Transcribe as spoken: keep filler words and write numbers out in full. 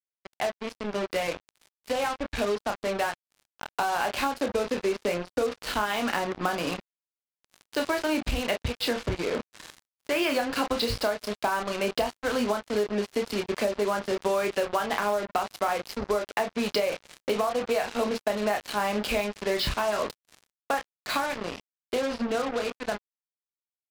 every single day. Today I'll propose something that uh, accounts for both of these things, both time and money. So first, let me paint a picture for you. Say a young couple just starts a family and they desperately want to live in the city because they want to avoid the one-hour bus ride to work every day. They'd rather be at home spending that time caring for their child. But currently, there is no way for them